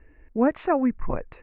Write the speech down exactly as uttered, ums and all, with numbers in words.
What shall we put?